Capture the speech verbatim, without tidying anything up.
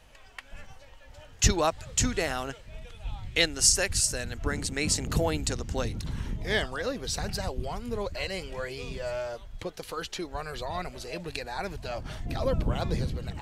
Two up, two down in the sixth, and it brings Mason Coyne to the plate. Yeah, and really, besides that one little inning where he uh, put the first two runners on and was able to get out of it, though, Kyler Bradley has been